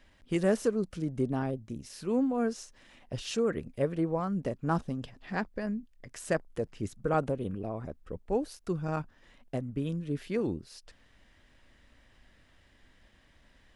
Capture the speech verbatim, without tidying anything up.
He resolutely denied these rumors, assuring everyone that nothing had happened except that his brother-in-law had proposed to her and been refused.